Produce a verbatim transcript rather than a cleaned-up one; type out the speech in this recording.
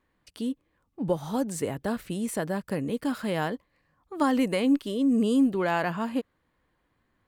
کی بہت زیادہ فیس ادا کرنے کا خیال والدین کی نیند اڑا رہا ہے۔